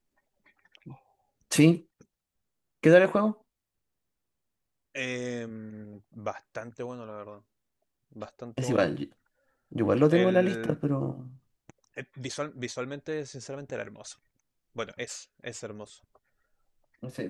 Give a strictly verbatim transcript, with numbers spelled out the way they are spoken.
Sí, ¿qué tal el juego? Em, bastante bueno, la verdad. Bastante Es bueno. igual, yo, yo igual lo tengo en la lista, El, pero eh, visual- visualmente, sinceramente, era hermoso. Bueno, es, es hermoso.